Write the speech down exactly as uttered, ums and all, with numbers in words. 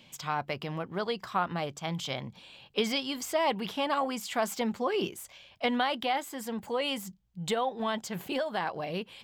topic, and what really caught my attention is that you've said we can't always trust employees. And my guess is employees don't want to feel that way